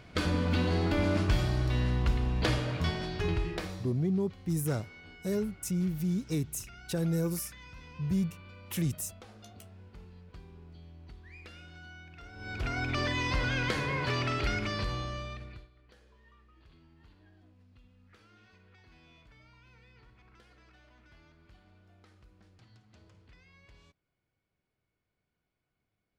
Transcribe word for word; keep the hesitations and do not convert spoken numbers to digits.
Domino Pizza L T V eight channels Big Treat.